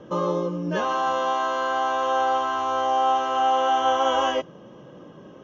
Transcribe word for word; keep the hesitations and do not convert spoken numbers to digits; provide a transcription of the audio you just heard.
all night.